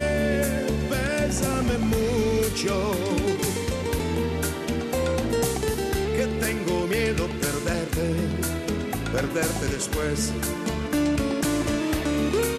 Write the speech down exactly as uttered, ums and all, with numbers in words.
Bésame mucho, que tengo miedo perderte, perderte después.